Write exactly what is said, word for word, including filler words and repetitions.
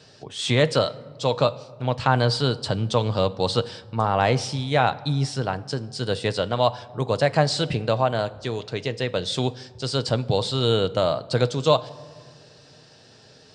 学者做客。那么他呢是陈忠和博士，马来西亚伊斯兰政治的学者。那么如果在看视频的话呢，就推荐这本书，这是陈博士的这个著作。